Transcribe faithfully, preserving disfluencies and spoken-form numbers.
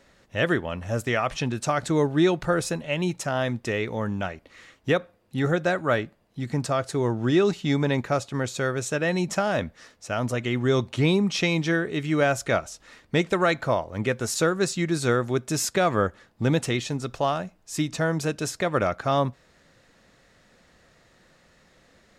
Everyone has the option to talk to a real person anytime, day or night. Yep, you heard that right. You can talk to a real human in customer service at any time. Sounds like a real game changer if you ask us. Make the right call and get the service you deserve with Discover. Limitations apply. See terms at discover dot com.